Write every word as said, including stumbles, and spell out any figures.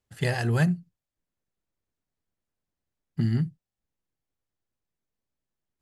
فيها الوان. امم